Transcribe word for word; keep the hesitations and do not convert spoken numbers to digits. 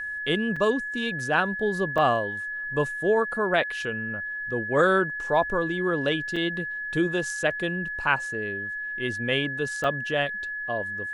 In both the examples above, before correction, the word properly related to the second passive is made the subject of the